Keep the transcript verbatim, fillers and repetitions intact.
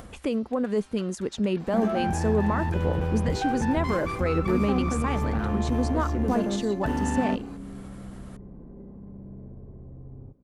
I think one of the things which made Belvane so remarkable was that she was never afraid of remaining silent when she was not quite sure what to say.